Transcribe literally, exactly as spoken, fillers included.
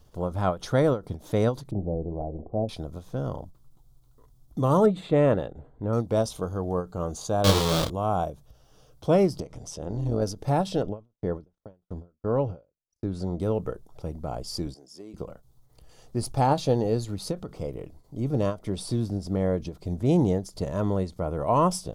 of how a trailer can fail to convey the right impression of a film. Molly Shannon, known best for her work on Saturday Night Live, plays Dickinson, who has a passionate love affair with a friend from her girlhood, Susan Gilbert, played by Susan Ziegler. This passion is reciprocated, even after Susan's marriage of convenience to Emily's brother Austin,